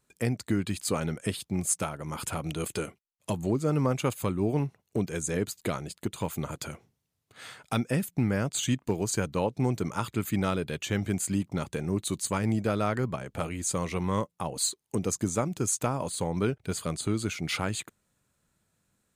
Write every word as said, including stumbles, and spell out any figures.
endgültig zu einem echten Star gemacht haben dürfte, obwohl seine Mannschaft verloren und er selbst gar nicht getroffen hatte. Am elften März schied Borussia Dortmund im Achtelfinale der Champions League nach der null zu zwei Niederlage bei Paris Saint-Germain aus und das gesamte Star-Ensemble des französischen Scheich